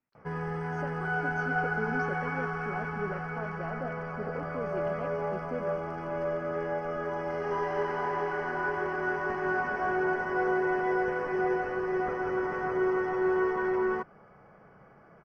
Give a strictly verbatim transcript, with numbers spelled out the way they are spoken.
Certains critiques ont eu cet arrière-plan de la croisade pour opposer Grecs et Thébains.